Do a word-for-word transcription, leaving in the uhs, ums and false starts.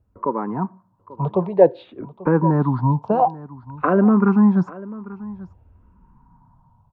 no to widać pewne różnice, ale mam wrażenie, że